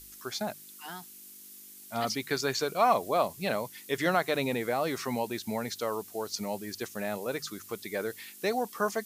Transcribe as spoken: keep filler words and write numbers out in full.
percent. Wow. Uh, because they said, oh, well, you know, if you're not getting any value from all these Morningstar reports and all these different analytics we've put together, they were perfect